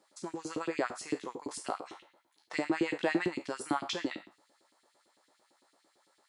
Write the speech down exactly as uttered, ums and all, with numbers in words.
smo uz varijacije drugog stava. Tema je bremenita značenjem.